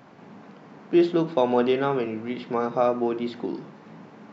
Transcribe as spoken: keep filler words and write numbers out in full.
please look for Modena when you reach Maha Bodhi School